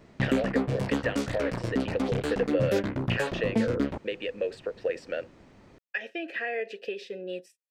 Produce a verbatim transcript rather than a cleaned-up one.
kind of like a broken down cards that need a little bit of a patching or maybe at most replacement. I think higher education needs